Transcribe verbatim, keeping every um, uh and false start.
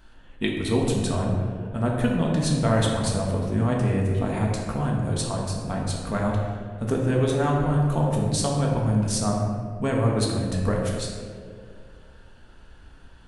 It was autumn time, and I could not disembarrass myself of the idea that I had to climb those heights and banks of cloud, and that there was an alpine convent somewhere behind the sun where I was going to breakfast.